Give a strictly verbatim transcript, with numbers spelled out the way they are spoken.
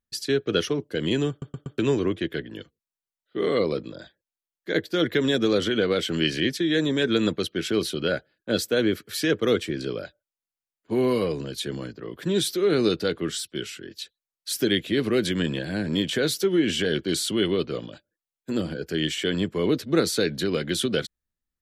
подошел к камину, тянул руки к огню. «Холодно. Как только мне доложили о вашем визите, я немедленно поспешил сюда, оставив все прочие дела». «Полноте, мой друг, не стоило так уж спешить. Старики вроде меня не часто выезжают из своего дома. Но это еще не повод бросать дела государства».